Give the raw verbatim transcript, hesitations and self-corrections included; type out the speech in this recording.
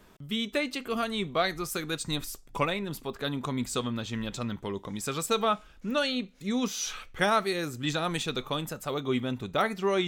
Witajcie kochani bardzo serdecznie w kolejnym spotkaniu komiksowym na ziemniaczanym polu Komisarza Seva. No i już prawie zbliżamy się do końca całego eventu Dark Droid.